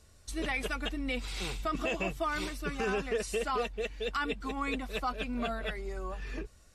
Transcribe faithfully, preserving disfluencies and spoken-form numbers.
The next knock at the knee from Farmers Royales. I'm going to fucking murder you.